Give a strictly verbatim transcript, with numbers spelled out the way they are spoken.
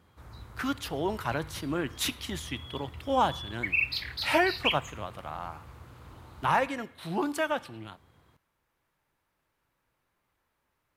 그 좋은 가르침을 지킬 수 있도록 도와주는 헬퍼가 필요하더라. 나에게는 구원자가 중요하다.